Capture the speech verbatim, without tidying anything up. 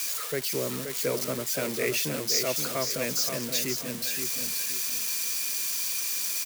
curriculum built on a foundation of self-confidence and achievement.